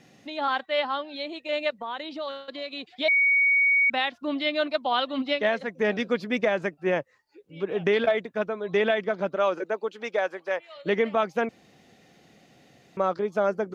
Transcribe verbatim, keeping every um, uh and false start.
नहीं हारते, हम यही कहेंगे बारिश हो जाएगी, ये बैट्स घूम जाएंगे, उनके बॉल घूम जाएंगे। कह सकते हैं जी, कुछ भी कह सकते हैं, डे लाइट खत्म, डे लाइट का खतरा हो सकता है, कुछ भी कह सकते हैं, लेकिन पाकिस्तान आखिरी सांस तक